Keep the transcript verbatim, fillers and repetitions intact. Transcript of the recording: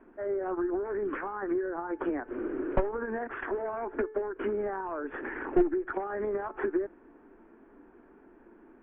a uh, rewarding time here at high camp. Over the next twelve to fourteen hours, we'll be climbing up to this